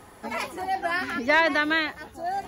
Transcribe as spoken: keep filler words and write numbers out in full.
Giờ tao mà